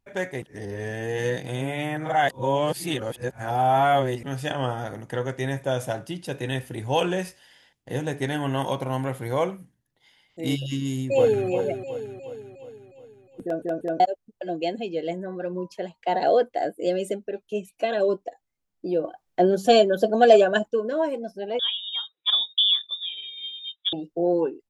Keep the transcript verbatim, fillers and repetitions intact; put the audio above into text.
Peque, eh, en ra- oh, sí, lo- ah, ve- ¿cómo se llama? Creo que tiene esta salchicha, tiene frijoles. Ellos le tienen uno- otro nombre al frijol. Sí, Y bueno, son, son, son colombianos y yo les nombro mucho las caraotas. Y ellos me dicen, ¿pero qué es caraota? Y yo, "Ah, no sé, no sé cómo le llamas tú. No, nosotros le decimos